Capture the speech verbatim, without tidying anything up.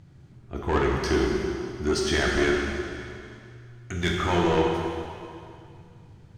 According to this champion, Nicolo